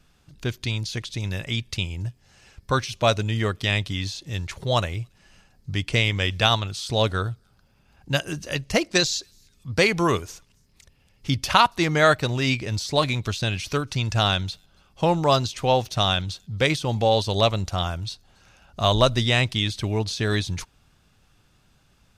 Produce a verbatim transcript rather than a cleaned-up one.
fifteen, sixteen, and eighteen, purchased by the New York Yankees in twenty, became a dominant slugger. Now, take this, Babe Ruth. He topped the American League in slugging percentage thirteen times, home runs twelve times, base on balls eleven times, uh, led the Yankees to World Series in